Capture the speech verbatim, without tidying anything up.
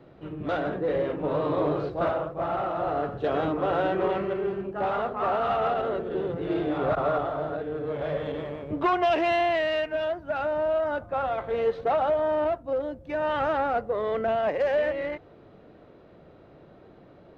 Made Mustafa चमन का पार है, गुनाहे रज़ा का हिसाब क्या गुनाहे